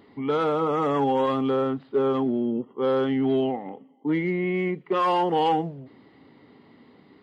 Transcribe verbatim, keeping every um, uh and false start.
ولسوف يعطيك ربك